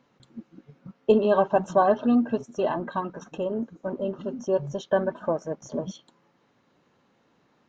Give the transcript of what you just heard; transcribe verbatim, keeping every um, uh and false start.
In ihrer Verzweiflung küsst sie ein krankes Kind und infiziert sich damit vorsätzlich.